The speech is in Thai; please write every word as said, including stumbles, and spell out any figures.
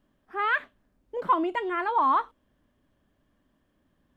ฮะมึงของมีแต่งงานแล้วเหรอ